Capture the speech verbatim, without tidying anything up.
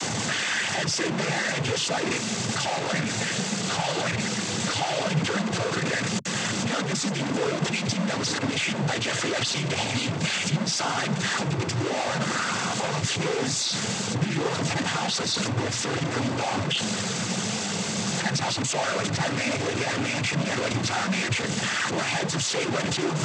As they manage a sighting, calling, calling, calling during Pergamon. Now this is the royal painting that was commissioned by Jeffrey Epstein hanging inside the boudoir of his New York penthouse that's worth thirty million dollars. Penthouse in Florida, like entire man, like a mansion, he had like an entire mansion where heads of state went to.